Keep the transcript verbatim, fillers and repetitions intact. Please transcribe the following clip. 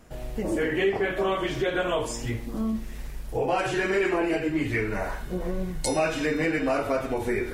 Sergei Petrovici Gedanovski. Mm. Omagile mele, Maria Dimitrievna. Mm. Omagile mele, Marfa Timofeevna.